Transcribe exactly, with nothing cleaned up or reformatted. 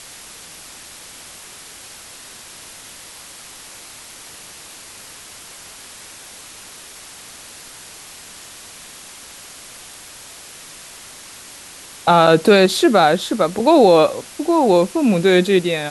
啊，对，是吧？是吧？不过我，不过我父母对于这一点